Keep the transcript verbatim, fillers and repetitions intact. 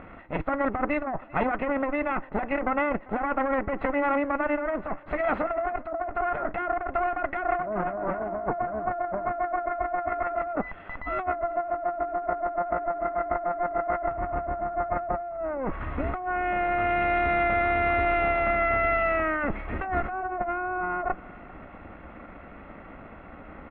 Está en el partido. Ahí va Kevin Medina. La quiere poner. La mata con el pecho. Mira la misma Dani Lorenzo. Se queda solo Roberto. Roberto va a marcar. Roberto va a marcar.